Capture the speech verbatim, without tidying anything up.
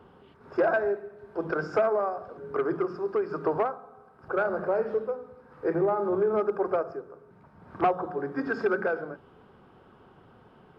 Тя е потресала правителството и за това в края на краищата е била анулирана депортацията. Малко политически да кажем.